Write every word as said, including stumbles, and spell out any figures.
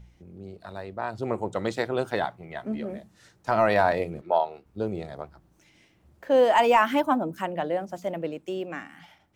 มีอะไรบ้างซึ่งมันคงจะไม่ใช่แค่เรื่องขยะเพียงอย่างเดียวเนี่ยทางอารยาเองเนี่ยมองเรื่องนี้ยังไงบ้างครับคืออารยาให้ความสำคัญกับเรื่อง sustainability มา